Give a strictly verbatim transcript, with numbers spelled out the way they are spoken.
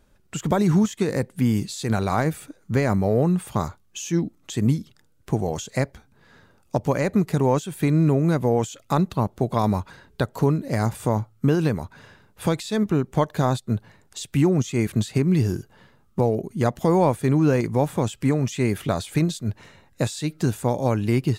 Du skal bare lige huske, at vi sender live hver morgen fra syv til ni på vores app. Og på appen kan du også finde nogle af vores andre programmer, der kun er for medlemmer. For eksempel podcasten Spionchefens Hemmelighed, hvor jeg prøver at finde ud af, hvorfor spionchef Lars Findsen er sigtet for at lække